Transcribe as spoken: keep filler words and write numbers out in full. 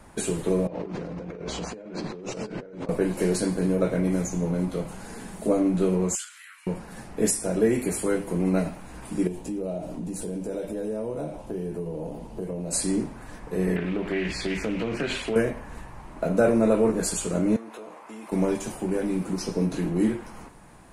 sobre todo de, de redes sociales y todo eso, acerca del papel que desempeñó la Canina en su momento cuando salió esta ley, que fue con una directiva diferente a la que hay ahora, pero, pero aún así eh, lo que se hizo entonces fue dar una labor de asesoramiento y, como ha dicho Julián, incluso contribuir